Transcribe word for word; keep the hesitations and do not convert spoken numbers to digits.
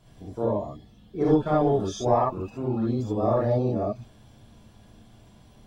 and frog. It'll come over slop or through reeds without hanging up.